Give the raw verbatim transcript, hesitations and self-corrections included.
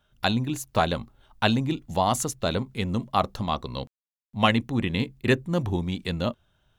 അല്ലെങ്കിൽ സ്ഥലം അല്ലെങ്കിൽ വാസസ്ഥലം എന്നും അർത്ഥമാക്കുന്നു. മണിപ്പൂരിനെ രത്നഭൂമി എന്ന്